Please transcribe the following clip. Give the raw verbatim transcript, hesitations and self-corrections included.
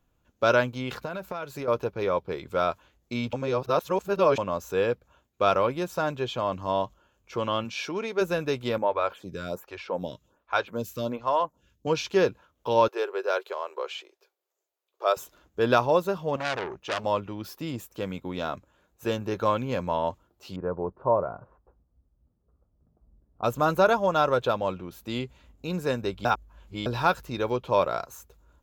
برانگیختن فرضیات پیاپی و ایجاد تصرف داشت مناسب برای سنجش آنها چنان شوری به زندگی ما بخشیده است که شما حجمستانی ها مشکل قادر به درک آن باشید. پس به لحاظ هنر و جمال دوستی است که میگویم زندگانی ما تیره و تار است. از منظر هنر و جمال دوستی این زندگی الحق تیره و تار است